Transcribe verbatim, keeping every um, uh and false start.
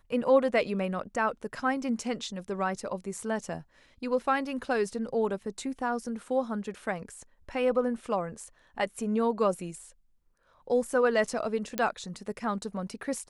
In order that you may not doubt the kind intention of the writer of this letter, you will find enclosed an order for two thousand four hundred francs, payable in Florence, at Signor Gozzi's. Also a letter of introduction to the Count of Monte Cristo.